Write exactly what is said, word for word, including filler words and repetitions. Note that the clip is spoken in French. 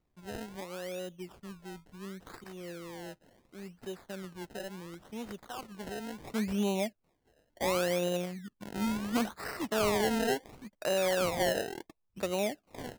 vendre euh, des sons de Dreams ou, euh, ou de Sam et de Tam, mais sinon j'ai pas vraiment de son du moment. Euh... euh, euh... Vraiment.